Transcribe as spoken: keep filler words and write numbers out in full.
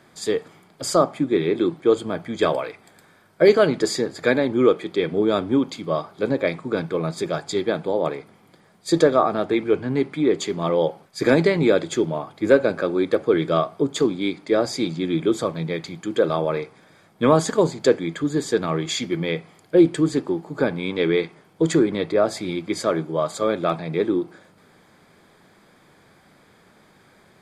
စစ်အစပြုခဲ့တယ်လို့ပြောစမှတ်ပြုကြပါတယ်။အဲဒီကနေတဆင့်စကိုင်းတိုင်းမြို့တော်ဖြစ်တဲ့မိုးရွာမြို့ထိပါလက်နက်ကင်ခုခံတော်လှန်စစ်ကကျေပြန့်သွားပါတယ်။စစ်တပ်ကအာဏာသိမ်းပြီးတော့နှစ်နှစ်ပြည့်တဲ့အချိန်မှာတော့စကိုင်းတိုင်းနေရာတချို့မှာဒေသခံကာကွယ်ရေးတပ်ဖွဲ့တွေကအုပ်ချုပ်ရေးတရားစီရင်ရေးတွေလှုပ်ဆောင်နိုင်တဲ့အထိတိုးတက်လာပါတယ်။မြန်မာစစ်ကောင်စီတပ်တွေထိုးစစ်ဆင်တာတွေရှိပေမဲ့အဲဒီထိုးစစ်ကိုခုခံနေနေပဲအုပ်ချုပ်ရေးနဲ့တရားစီရင်ရေးကိစ္စတွေကိုပါဆောင်ရွက်လာနိုင်တယ်လို့